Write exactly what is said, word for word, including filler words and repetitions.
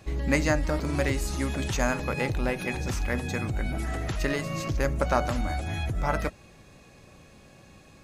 नहीं जानते हो तो मेरे इस यूट्यूब चैनल को एक लाइक एंड सब्सक्राइब जरूर करना। चलिए बताता हूँ मैं। भारत